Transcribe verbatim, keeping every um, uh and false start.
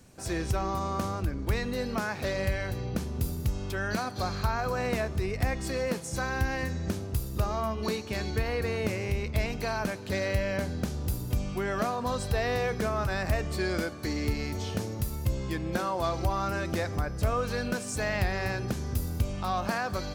Is on and wind in my hair. Turn off the highway at the exit sign. Long weekend, baby, ain't gotta care. We're almost there, gonna head to the beach. You know I wanna get my toes in the sand. I'll have a